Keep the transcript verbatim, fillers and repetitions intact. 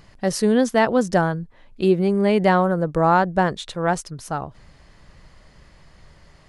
As soon as that was done, Evening lay down on the broad bench to rest himself.